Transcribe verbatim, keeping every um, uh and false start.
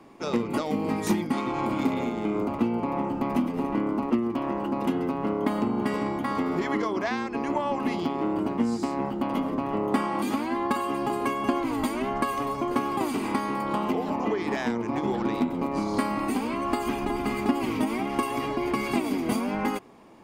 Não se me Here we go down to New Orleans. All the way down to New Orleans.